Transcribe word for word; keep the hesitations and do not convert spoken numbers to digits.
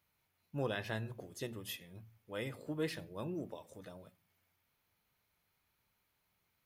木兰山古建筑群为湖北省文物保护单位。